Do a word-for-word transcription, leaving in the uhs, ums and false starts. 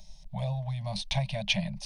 Well, we must take our chance.